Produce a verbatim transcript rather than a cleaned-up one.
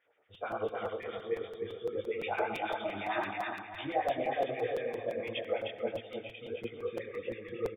está nas outras pessoas, as pessoas deixarem de caminhar diariamente durante o processo de